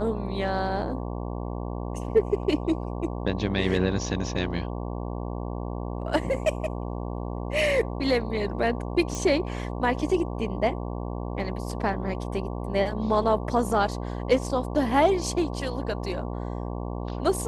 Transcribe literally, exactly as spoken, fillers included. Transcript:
Allah'ım ya. Bence meyvelerin seni sevmiyor. Bilemiyorum artık. Peki şey, markete gittiğinde, yani bir süpermarkete gittiğinde, manav, pazar, esnafta her şey çığlık atıyor. Nasıl